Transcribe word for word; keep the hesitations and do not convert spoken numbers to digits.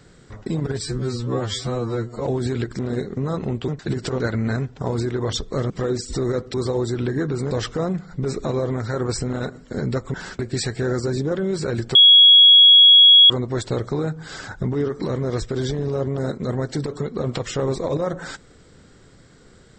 İmresi biz başladık avuzirlikliğinden unutup elektrollerinden avuzirlik başlıkların pravistliği attığımız avuzirliği bizni taşkan biz alarının her birisine dokumentli şekilde jiberiyoruz elektron poçta arkalı buyruklarını, распоряженияларını, normativ dokumentlerini tapşırıyoruz. Alar